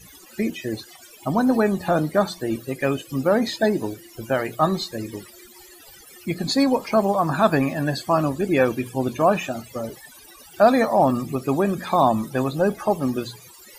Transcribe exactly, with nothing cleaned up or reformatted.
features, and when the wind turned gusty, it goes from very stable to very unstable. You can see what trouble I'm having in this final video before the dry shaft broke. Earlier on, with the wind calm, there was no problem with